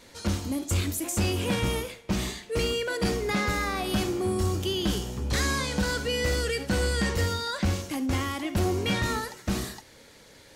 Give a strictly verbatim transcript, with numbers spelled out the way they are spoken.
난 참 섹시해. 미모는 나의 무기. I'm a beautiful girl. 다 나를 보면